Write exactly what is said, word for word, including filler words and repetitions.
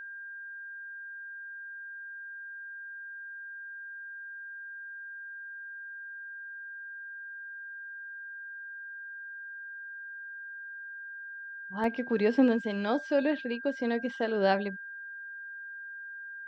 Ah, qué curioso, entonces no solo es rico, sino que es saludable.